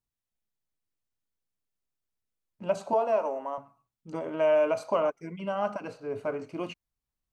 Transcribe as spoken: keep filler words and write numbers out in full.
La scuola è a Roma, Do- la, la scuola l'ha terminata, adesso deve fare il tirocinio.